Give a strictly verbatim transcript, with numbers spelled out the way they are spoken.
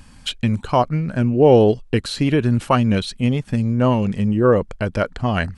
in cotton and wool exceeded in fineness anything known in Europe at that time.